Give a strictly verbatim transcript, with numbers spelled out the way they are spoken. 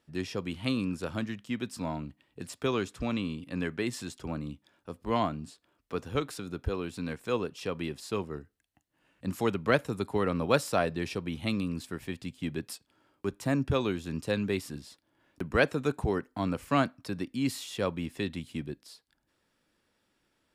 There shall be hangings a hundred cubits long, its pillars twenty, and their bases twenty, of bronze, but the hooks of the pillars and their fillets shall be of silver. And for the breadth of the court on the west side there shall be hangings for fifty cubits, with ten pillars and ten bases. The breadth of the court on the front to the east shall be fifty cubits.